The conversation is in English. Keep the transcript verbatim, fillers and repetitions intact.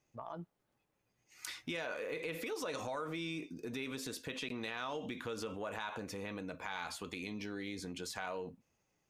nod. Yeah, it feels like Harvey Davis is pitching now because of what happened to him in the past with the injuries and just how